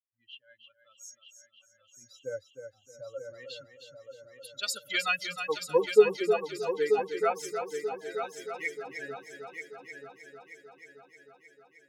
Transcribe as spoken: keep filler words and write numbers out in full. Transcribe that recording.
Easter celebration. Just a few announcements, folks. Most of you know the big